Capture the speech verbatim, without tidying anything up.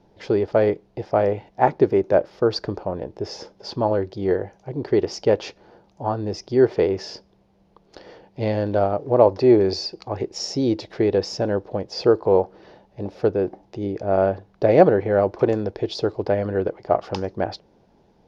Actually, if I if I activate that first component, this smaller gear, I can create a sketch on this gear face. And uh, what I'll do is I'll hit C to create a center point circle, and for the the uh, diameter here, I'll put in the pitch circle diameter that we got from McMaster.